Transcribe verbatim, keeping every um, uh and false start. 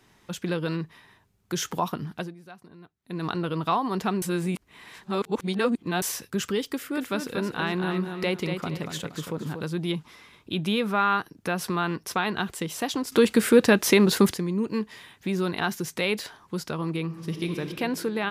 Schauspielerinnen gesprochen. Also die saßen in, in einem anderen Raum und haben sie das Gespräch geführt, was in einem Dating-Kontext stattgefunden hat. Also die Idee war, dass man zweiundachtzig Sessions durchgeführt hat, zehn bis fünfzehn Minuten, wie so ein erstes Date, wo es darum ging, sich gegenseitig kennenzulernen.